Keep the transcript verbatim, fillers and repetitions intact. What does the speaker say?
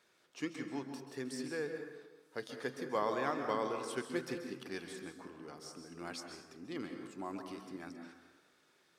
Çünkü bu temsile hakikati bağlayan bağları sökme teknikleri üstüne kuruluyor aslında üniversite eğitimi, değil mi? Uzmanlık eğitimi yani.